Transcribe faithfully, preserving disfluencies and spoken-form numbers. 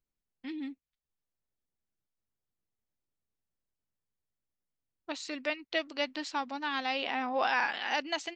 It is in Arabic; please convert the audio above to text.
مهم. بس البنت بجد صعبانة عليا، هو أدنى سن